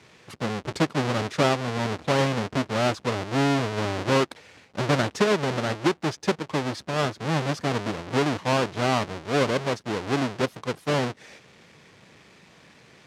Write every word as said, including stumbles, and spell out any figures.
from particularly when I'm traveling on the plane and people ask what I do and where I work. And then I tell them and I get this typical response, man, that's got to be a really hard job. Or, boy, that must be a really difficult thing.